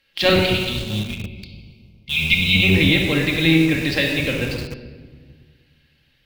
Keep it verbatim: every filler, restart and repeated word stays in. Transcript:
चल नहीं है, पॉलिटिकली क्रिटिसाइज नहीं करते।